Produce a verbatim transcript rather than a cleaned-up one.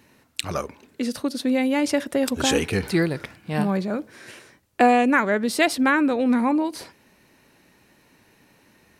Hallo. Is het goed als we jij en jij zeggen tegen elkaar? Zeker. Tuurlijk. Ja. Mooi zo. Uh, nou, we hebben zes maanden onderhandeld.